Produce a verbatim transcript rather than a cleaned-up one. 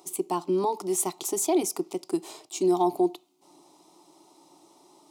C'est par manque de cercle social? Est-ce que peut-être que tu ne rencontres